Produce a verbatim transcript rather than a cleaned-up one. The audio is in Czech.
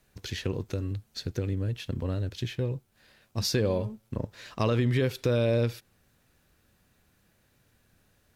Přišel o ten světelný meč, nebo ne, nepřišel? Asi jo, no. Ale vím, že v té...